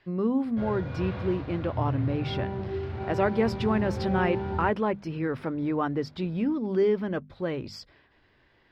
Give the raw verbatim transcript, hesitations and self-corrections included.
Move more deeply into automation. As our guests join us tonight, I'd like to hear from you on this. Do you live in a place